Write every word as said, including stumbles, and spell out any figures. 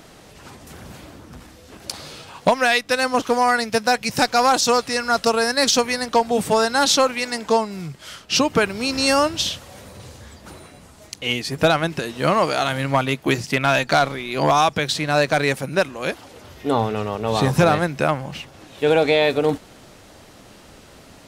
Hombre, ahí tenemos cómo van a intentar quizá acabar. Solo tienen una torre de Nexo. Vienen con bufo de Nashor. Vienen con Super Minions. Y sinceramente, yo no veo ahora mismo a Liquid sin A D Carry o a Apex sin A D Carry defenderlo, ¿eh? No, no, no, no va. Sinceramente, vamos. Yo creo que con un